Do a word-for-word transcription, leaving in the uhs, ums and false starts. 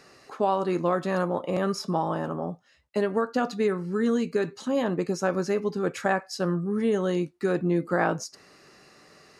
quality large animal and small animal. And it worked out to be a really good plan because I was able to attract some really good new grads.